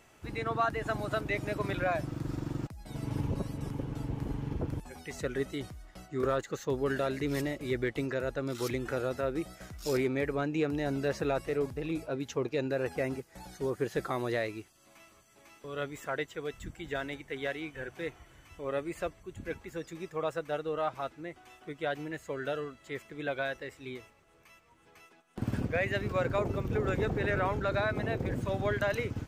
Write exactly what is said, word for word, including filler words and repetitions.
काफी दिनों बाद ऐसा मौसम देखने को मिल रहा है। प्रैक्टिस चल रही थी, युवराज को सौ बॉल डाल दी मैंने, ये बैटिंग कर रहा था, मैं बॉलिंग कर रहा था अभी, और ये मेट बांधी हमने, अंदर से लाते रोक डेली, अभी छोड़ के अंदर रख आएंगे, सुबह फिर से काम हो जाएगी। और अभी साढ़े छः बज चुकी, जाने की तैयारी घर पे, और अभी सब कुछ प्रैक्टिस हो चुकी। थोड़ा सा दर्द हो रहा हाथ में क्योंकि आज मैंने शोल्डर और चेस्ट भी लगाया था इसलिए। गाइस अभी वर्कआउट कंप्लीट हो गया, पहले राउंड लगाया मैंने, फिर सौ बॉल डाली,